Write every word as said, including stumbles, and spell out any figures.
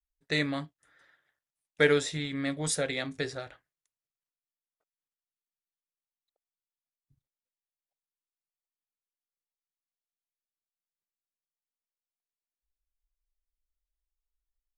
tema, pero sí me gustaría empezar.